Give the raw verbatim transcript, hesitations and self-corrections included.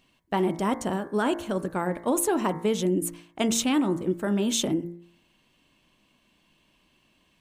Benedetta, like Hildegard, also had visions and channeled information.